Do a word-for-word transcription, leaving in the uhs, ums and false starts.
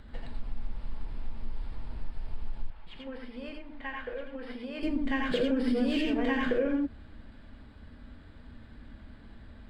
Ich muss jeden Tag irgendwas, jeden Tag, ich muss jeden Tag irgendwas.